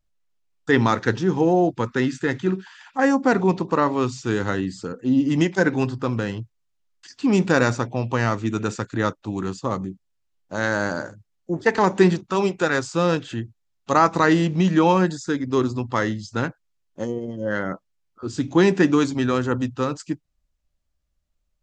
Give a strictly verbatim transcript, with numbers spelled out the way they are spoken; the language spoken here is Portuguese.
tem marca de roupa, tem isso, tem aquilo. Aí eu pergunto para você, Raíssa, e, e me pergunto também, o que que me interessa acompanhar a vida dessa criatura, sabe? É, o que é que ela tem de tão interessante para atrair milhões de seguidores no país, né? É, cinquenta e dois milhões de habitantes que